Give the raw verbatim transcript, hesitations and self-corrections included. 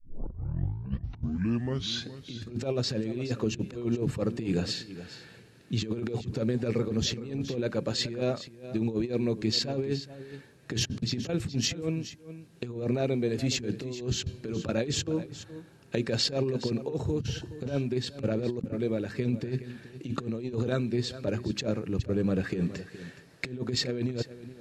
problemas y disfrutar las alegrías con su pueblo fue Artigas. Y yo creo que justamente el reconocimiento de la capacidad de un gobierno que sabe que su principal función es gobernar en beneficio de todos, pero para eso hay que hacerlo con ojos grandes para ver los problemas de la gente y con oídos grandes para escuchar los problemas de la gente. ¿Qué es lo que se ha venido a